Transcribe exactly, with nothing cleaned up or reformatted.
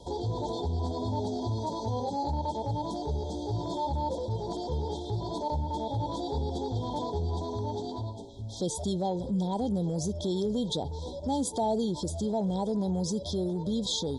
Festival narodne muzike Ilidža, najstariji festival narodne muzike u bivšoj